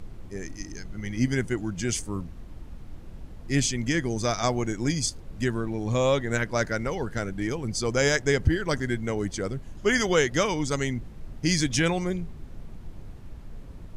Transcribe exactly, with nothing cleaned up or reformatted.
I mean, even if it were just for ish and giggles, I, I would at least give her a little hug and act like I know her kind of deal. And so they they appeared like they didn't know each other. But either way it goes, I mean, he's a gentleman.